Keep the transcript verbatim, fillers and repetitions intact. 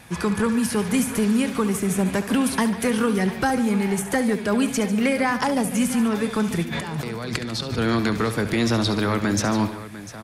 El compromiso de este miércoles en Santa Cruz ante Royal Party en el Estadio Tahuichi Aguilera a las diecinueve con treinta. Igual que nosotros, mismo que el profe piensa, nosotros igual pensamos.